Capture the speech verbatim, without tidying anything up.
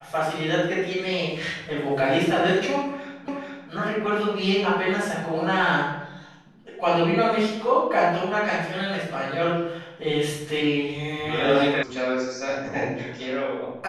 facilidad que tiene el vocalista. De hecho, no recuerdo bien, apenas sacó una, cuando vino a México, cantó una canción en español. Este, No, nunca he escuchado eso, esa- quiero.